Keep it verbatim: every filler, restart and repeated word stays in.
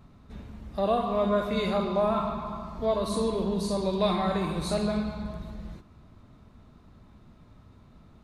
رغب فيها الله ورسوله صلى الله عليه وسلم